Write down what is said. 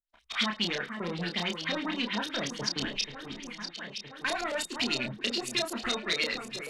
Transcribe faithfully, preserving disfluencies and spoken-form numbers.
happier for you guys. Tell me what you have for us this week. I have a recipe. It just feels appropriate.